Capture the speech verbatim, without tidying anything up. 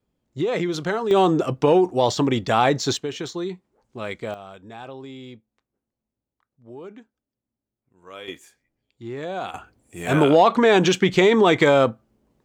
Yeah, he was apparently on a boat while somebody died suspiciously, like uh, Natalie Wood. Right. Yeah. Yeah. And the Walkman just became like a